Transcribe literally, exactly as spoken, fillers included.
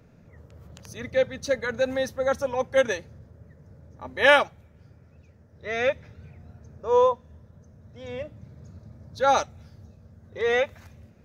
सिर के पीछे गर्दन में इस प्रकार से लॉक कर दे। अब व्यायाम एक दो तीन चार, एक